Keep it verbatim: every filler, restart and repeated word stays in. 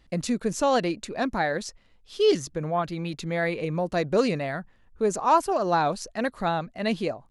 And to consolidate two empires, he's been wanting me to marry a multi-billionaire who is also a louse and a crumb and a heel.